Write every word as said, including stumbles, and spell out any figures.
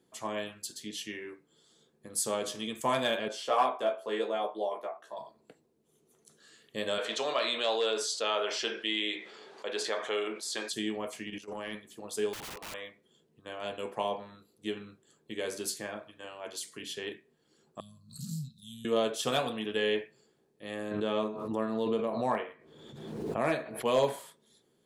trying to teach you and such. And you can find that at shop dot play it loud blog dot com. And uh, if you join my email list, uh, there should be a discount code sent to you after you join. If you want to stay a little bit late, you know, I have no problem giving you guys a discount. You know, I just appreciate um, you uh, chilling out with me today and uh, learning a little bit about Maury. All right, well,